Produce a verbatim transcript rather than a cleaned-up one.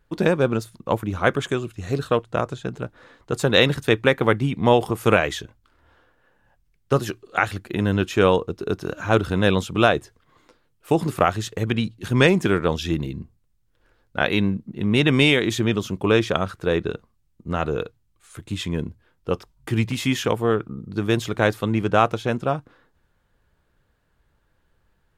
We hebben het over die hyperscalers, over die hele grote datacentra. Dat zijn de enige twee plekken waar die mogen verrijzen. Dat is eigenlijk in een nutshell het, het huidige Nederlandse beleid. De volgende vraag is, hebben die gemeenten er dan zin in? Nou, in, in Middenmeer is inmiddels een college aangetreden na de verkiezingen dat kritisch is over de wenselijkheid van nieuwe datacentra.